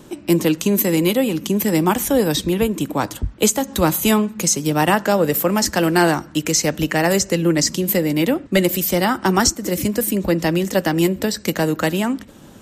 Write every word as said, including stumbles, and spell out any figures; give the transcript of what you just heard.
entre el quince de enero y el quince de marzo de dos mil veinticuatro. Esta actuación, que se llevará a cabo de forma escalonada y que se aplicará desde el lunes quince de enero, beneficiará a más de trescientos cincuenta mil tratamientos que caducarían